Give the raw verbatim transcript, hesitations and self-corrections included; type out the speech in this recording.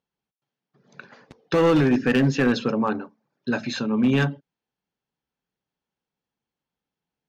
Todo le diferencia de su hermano: la fisonomía